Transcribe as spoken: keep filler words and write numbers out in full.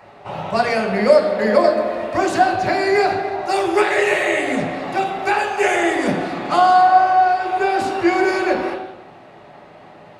Fighting out of New York, New York, presenting the reigning, defending, undisputed